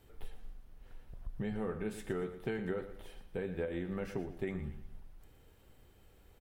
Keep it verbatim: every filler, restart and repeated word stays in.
Vi hørte skøtet godt, de dreiv med skjoting.